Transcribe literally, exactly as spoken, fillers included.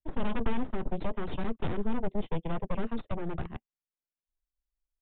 فراغ بین سبزیجات مشروب که آنها را به دوش بگیرد و به راهش ادامه دهد.